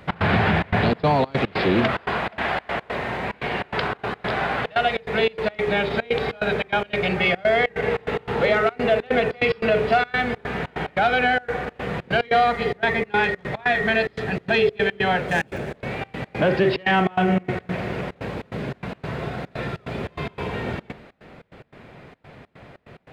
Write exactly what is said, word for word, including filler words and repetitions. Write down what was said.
That's all I can see. Delegates, please take their seats so that the governor can be heard. We are under limitation of time. The governor of New York is recognized for five minutes, and please give him your attention. Mister Chairman,